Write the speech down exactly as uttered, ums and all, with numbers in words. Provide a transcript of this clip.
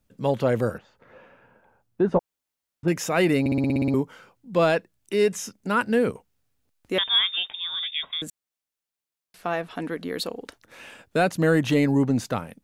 multiverse. This is exciting, but it's not new. The five hundred years old. That's Mary Jane Rubenstein.